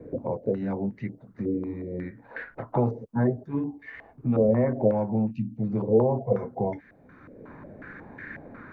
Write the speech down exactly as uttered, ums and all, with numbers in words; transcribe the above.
ou têm algum tipo de preconceito, não é? Com algum tipo de roupa, com